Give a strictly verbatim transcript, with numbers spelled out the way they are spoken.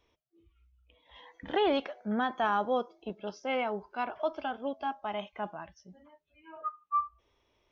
Riddick mata a Bot y procede a buscar otra ruta para escaparse.